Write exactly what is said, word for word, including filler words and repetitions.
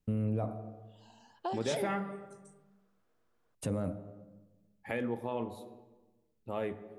مم، لا. آه حلو. مدافع. تمام. حلو خالص. طيب.